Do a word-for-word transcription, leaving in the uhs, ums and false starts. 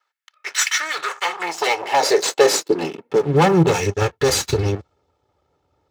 It's true that everything has its destiny, but one day that destiny